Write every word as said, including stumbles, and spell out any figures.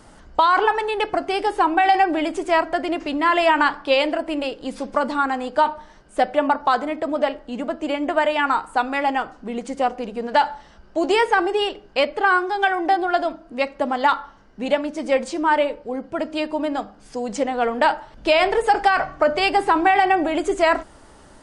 പാർലമെന്റിന്റെ പ്രത്യേക സമ്മേളനം വിളിച്ചു ചേർത്തതിന് പിന്നാലെയാണ് കേന്ദ്രത്തിന്റെ ഈ സുപ്രധാന നീക്കം. സെപ്റ്റംബർ പതിനെട്ട് മുതൽ ഇരുപത്തിരണ്ട് വരെയാണ് സമ്മേളനം വിളിച്ചു ചേർത്തിരിക്കുന്നത്. പുതിയ സമിതിയിൽ എത്ര അംഗങ്ങൾ ഉണ്ടെന്നുള്ളതും വ്യക്തമല്ല. വിരമിച്ച ജഡ്ജിമാരെ ഉൾപ്പെടുത്തിയേക്കുമെന്നും സൂചനകളുണ്ട്. കേന്ദ്ര സർക്കാർ പ്രത്യേക സമ്മേളനം വിളിച്ചു ചേർ